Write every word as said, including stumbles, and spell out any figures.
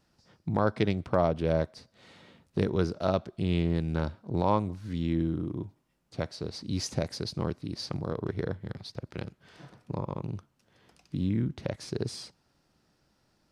marketing project that was up in Longview, Texas, East Texas, Northeast, somewhere over here. Here, I'll type it in. Longview, Texas.